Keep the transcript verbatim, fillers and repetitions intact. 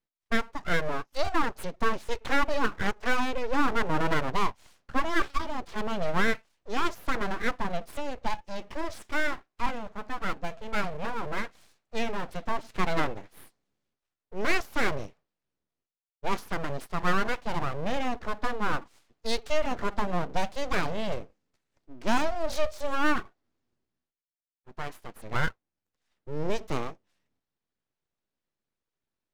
あの命と光を与えるようなものなので、これを得るためにはイエス様の後についていくしか得ることができないような命と光なんです。まさにイエス様に従わなければ見ることも生きることもできない現実を私たちが見て